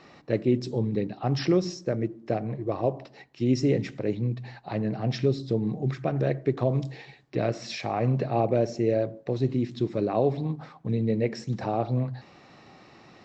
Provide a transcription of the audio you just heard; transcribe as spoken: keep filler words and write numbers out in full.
Da geht es um den Anschluss, damit dann überhaupt Gesi entsprechend einen Anschluss zum Umspannwerk bekommt. Das scheint aber sehr positiv zu verlaufen und in den nächsten Tagen